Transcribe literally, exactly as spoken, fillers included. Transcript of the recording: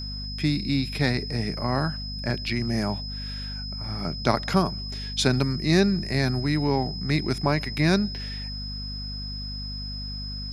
P E K A R, at gmail dot com. Send them in and we will meet with Mike again.